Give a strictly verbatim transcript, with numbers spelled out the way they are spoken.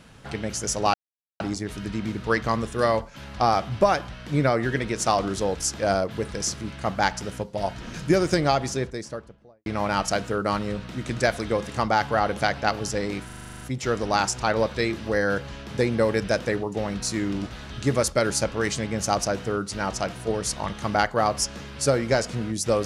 It makes this a lot easier for the D B to break on the throw. Uh, but, you know, you're going to get solid results uh, with this if you come back to the football. The other thing, obviously, if they start to play, you know, an outside third on you, you can definitely go with the comeback route. In fact, that was a feature of the last title update where they noted that they were going to give us better separation against outside thirds and outside force on comeback routes. So you guys can use those